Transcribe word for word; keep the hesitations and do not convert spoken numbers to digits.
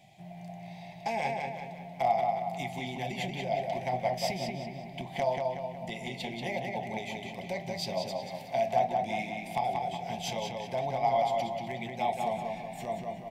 And uh, if we, in addition to that, could have vaccine to help the H I V negative population to protect themselves, uh, that would be fabulous. And so that would allow us to bring it down from, from